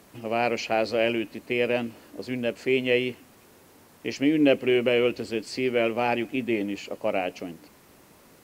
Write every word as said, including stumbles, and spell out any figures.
a Városháza előtti téren az ünnep fényei, és mi ünneplőbe öltözött szívvel várjuk idén is a karácsonyt.